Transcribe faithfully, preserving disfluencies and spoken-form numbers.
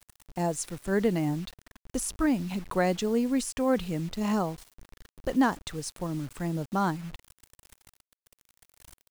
As for Ferdinand, the spring had gradually restored him to health, but not to his former frame of mind.